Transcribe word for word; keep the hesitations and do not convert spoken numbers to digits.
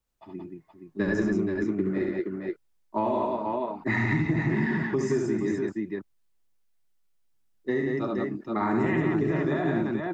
حبيبي حبيبي لازم لازم لازم اه اه بص يا سيدي بص يا سيدي انت مع نعمة كده فعلا